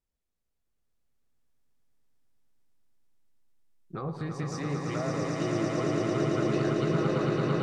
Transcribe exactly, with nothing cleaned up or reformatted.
No, sí, sí, sí, claro. Y bueno, cuéntame, ¿has viajado a algún